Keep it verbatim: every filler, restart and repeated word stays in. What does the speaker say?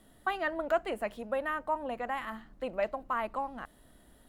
ไม่งั้นมึงก็ติดสคริปต์ไว้หน้ากล้องเลยก็ได้อะติดไว้ตรงปลายกล้องอะ